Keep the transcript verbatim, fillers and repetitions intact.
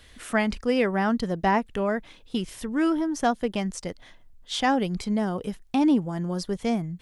Frantically around to the back door, he threw himself against it, shouting to know if anyone was within.